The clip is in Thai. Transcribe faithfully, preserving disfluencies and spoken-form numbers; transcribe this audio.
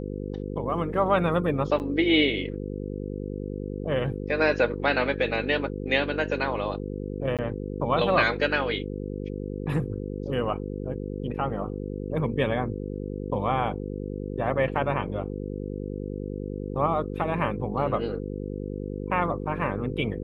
ผมว่ามันก็ว่ายน้ำไม่เป็นเนาะซอมบี้เออก็น่าจะว่ายน้ำไม่เป็นนะเนื้อมันเนื้อมันน่าจะเน่าแล้วอะเออผมว่าถ้าแบบ ลงน้ำก็เน่าอีก เออว่ะแล้วกินข้าวไงวะเอ้ยผมเปลี่ยนแล้วกันผมว่าย้ายไปค่ายทหารดีกว่าเพราะว่าค่ายทหารผมอืว่าแบบมถ้าแบบทหารมันเก่งอะ